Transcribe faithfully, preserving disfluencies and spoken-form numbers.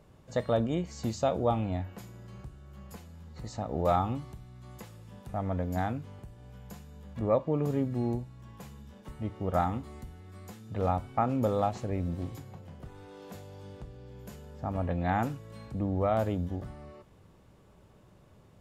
Cek lagi sisa uangnya. Sisa uang sama dengan dua puluh ribu dikurang delapan belas ribu sama dengan dua ribu.